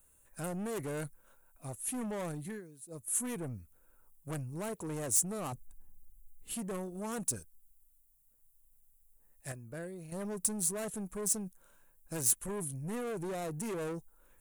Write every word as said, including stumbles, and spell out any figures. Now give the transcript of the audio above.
Omega a few more years of freedom when likely as not he don't want it. And Barry Hamilton's life in prison has proved nearer the ideal